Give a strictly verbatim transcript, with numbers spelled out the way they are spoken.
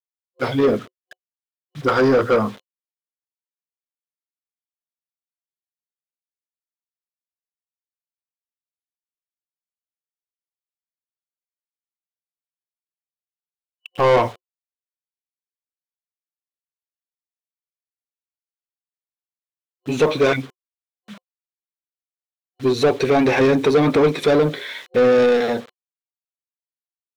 ده حقيقة ده حقيقة فعلا. اه بالظبط ده بالظبط فعلا دي حقيقة، انت زي ما انت قلت فعلا. آه،